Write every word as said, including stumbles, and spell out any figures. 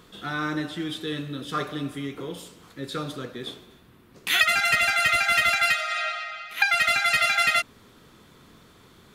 and it's used in cycling vehicles. It sounds like this.